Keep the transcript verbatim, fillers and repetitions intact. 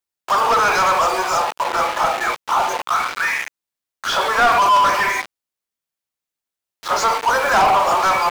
संविधान बनाउँदाखेरि संसद कुनै पनि आफ्नो भन्दैन